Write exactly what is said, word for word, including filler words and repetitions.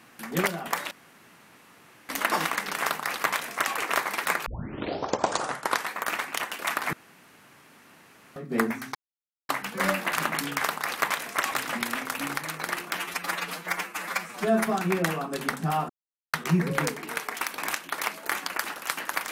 Give it up. Hey, baby. Stefan Hill on the guitar. He's a good